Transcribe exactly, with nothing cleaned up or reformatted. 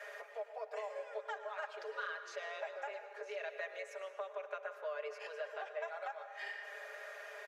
Un po', un po' troppo, un po' too much. Too much, eh? Così, così era per me, sono un po' portata fuori, scusa. No, no, ma...